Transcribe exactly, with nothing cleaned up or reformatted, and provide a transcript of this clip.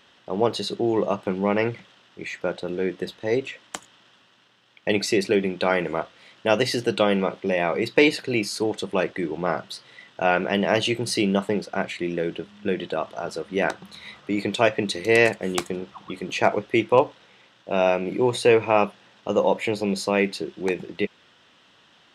And once it's all up and running, you should be able to load this page. And you can see it's loading Dynamap. Now this is the Dynamap layout. It's basically sort of like Google Maps. Um, and as you can see, nothing's actually loaded loaded up as of yet. But you can type into here, and you can you can chat with people. Um, you also have other options on the side to, with